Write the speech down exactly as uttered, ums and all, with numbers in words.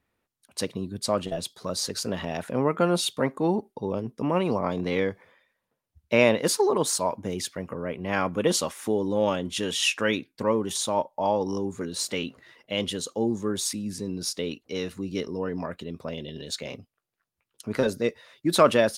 taking Utah Jazz plus six and a half, and we're going to sprinkle on the money line there. And it's a little salt-based sprinkle right now, but it's a full-on just straight throw the salt all over the state and just over-season the state if we get Lauri Markkanen playing in this game. Because the Utah Jazz